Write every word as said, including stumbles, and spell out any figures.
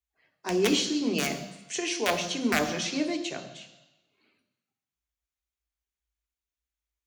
A jeśli nie, w przyszłości możesz je wyciąć.